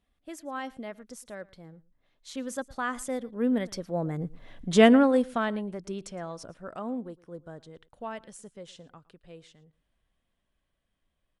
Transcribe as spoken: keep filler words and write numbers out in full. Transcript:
His wife never disturbed him. She was a placid, ruminative woman, generally finding the details of her own weekly budget quite a sufficient occupation.